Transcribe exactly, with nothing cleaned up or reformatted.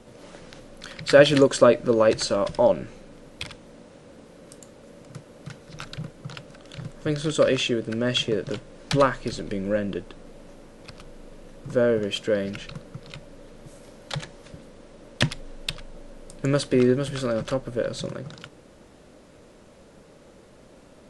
So it actually looks like the lights are on. I think some sort of issue with the mesh here that the black isn't being rendered. Very, very strange. There must be there must be something on top of it or something.